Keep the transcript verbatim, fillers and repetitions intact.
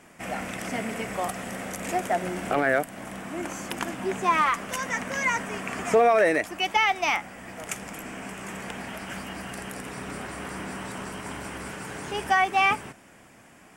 下面这个，这下面。甘いよ。好きじゃ。そうだ、クーラーついてる。そのままでいいね。つけたんね。聞こえで。